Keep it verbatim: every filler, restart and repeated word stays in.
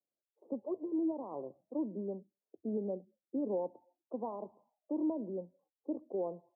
Супутні мінерали – рубін, шпінель, пірот, кварц, турмалін, циркон,